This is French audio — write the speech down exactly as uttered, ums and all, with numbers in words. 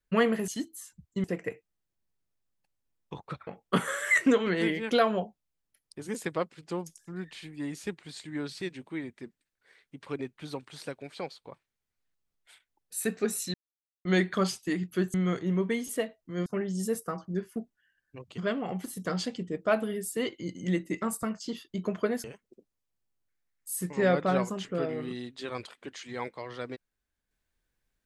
Moins il me récite, il me respectait. Pourquoi? Non, mais clairement. Est-ce que c'est pas plutôt plus tu vieillissais, plus lui aussi, et du coup, il était, il prenait de plus en plus la confiance, quoi. C'est possible. Mais quand j'étais petit, il m'obéissait. Mais on lui disait, c'était un truc de fou. Okay. Vraiment. En plus, c'était un chat qui n'était pas dressé. Il était instinctif. Il comprenait ce okay. C'était, euh, par genre, exemple... Tu peux euh... lui dire un truc que tu lui as encore jamais